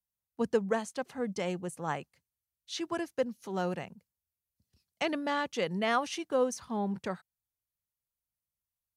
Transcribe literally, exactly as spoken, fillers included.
what the rest of her day was like. She would have been floating. And imagine now she goes home to her.